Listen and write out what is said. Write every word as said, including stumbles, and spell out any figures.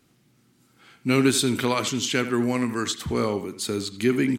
Notice in Colossians chapter one and verse twelve, it says, giving